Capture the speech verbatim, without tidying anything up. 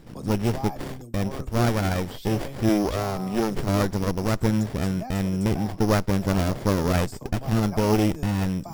logistics and supply guys is to, um, you're in charge of all the weapons and, and maintenance of the weapons on a float, like accountability and